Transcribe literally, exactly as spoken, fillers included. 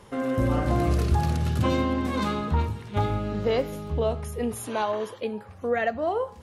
This looks and smells incredible.